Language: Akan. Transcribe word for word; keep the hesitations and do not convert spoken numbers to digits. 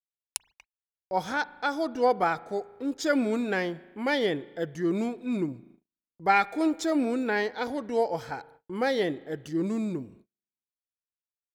Ɔha ahodoɔ baako nkyɛmu nnan ma yɛn aduonu nnum. Baako nkyɛmu nnan ahodoɔ ɔha ma yɛn aduonu nnum.